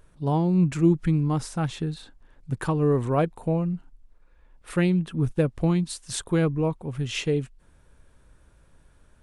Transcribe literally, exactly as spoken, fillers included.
long drooping mustaches, the color of ripe corn, framed with their points the square block of his shaved